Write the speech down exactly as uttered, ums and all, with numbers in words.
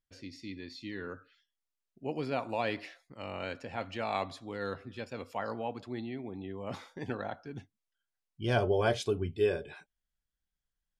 S E C this year. What was that like uh, to have jobs where did you have to have a firewall between you when you uh, interacted? Yeah, well, actually we did.